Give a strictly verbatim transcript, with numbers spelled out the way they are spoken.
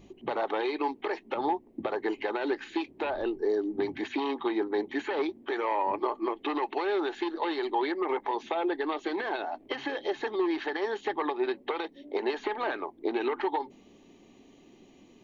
para pedir un préstamo para que el canal exista el, el veinticinco y el veintiséis, pero no, no, tú no puedes decir, oye, el gobierno es responsable que no hace nada. Ese, esa es mi diferencia con los directores en ese plano. En el otro